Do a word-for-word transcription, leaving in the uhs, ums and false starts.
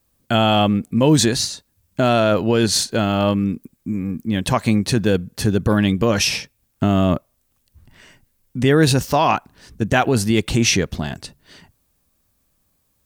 um, Moses uh, was, um, you know, talking to the to the burning bush, uh, there is a thought that that was the acacia plant.